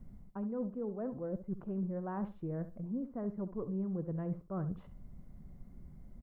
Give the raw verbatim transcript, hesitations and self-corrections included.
I know Gil Wentworth, who came here last year, and he says he'll put me in with a nice bunch.